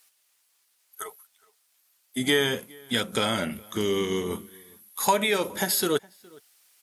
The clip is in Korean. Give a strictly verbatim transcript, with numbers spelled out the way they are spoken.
이게 약간 그 커리어 패스로